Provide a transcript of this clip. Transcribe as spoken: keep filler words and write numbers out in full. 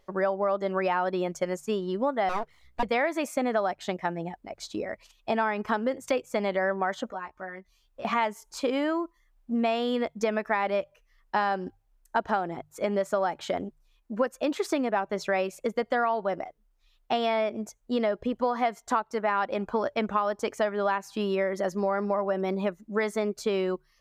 real world and reality in Tennessee, you will know that there is a Senate election coming up next year. And our incumbent state senator, Marsha Blackburn, has two main Democratic um, opponents in this election. What's interesting about this race is that they're all women. And, you know, people have talked about in, pol- in politics over the last few years, as more and more women have risen to